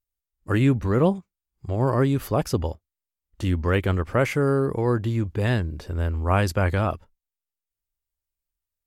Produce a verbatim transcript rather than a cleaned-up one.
Are you brittle or are you flexible? Do you break under pressure or do you bend and then rise back up?